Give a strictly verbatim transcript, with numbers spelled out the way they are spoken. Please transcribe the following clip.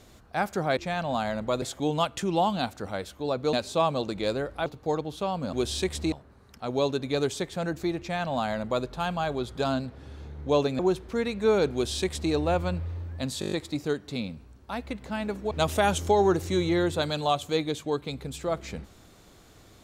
After high channel iron, and by the school, not too long after high school, I built that sawmill together. I built a portable sawmill. It was sixty. I welded together six hundred feet of channel iron, and by the time I was done welding, it was pretty good, was sixty eleven and sixty thirteen. I could kind of, now fast forward a few years, I'm in Las Vegas working construction.